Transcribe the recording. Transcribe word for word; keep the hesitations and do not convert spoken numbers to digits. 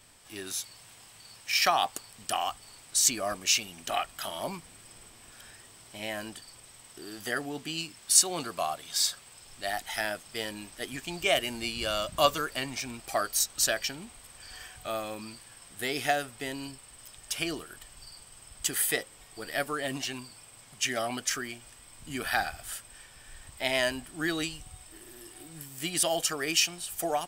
is shop dot c r machine dot com, and there will be cylinder bodies that have been that you can get in the uh, other engine parts section. Um, they have been tailored to fit whatever engine geometry you have, and really these alterations for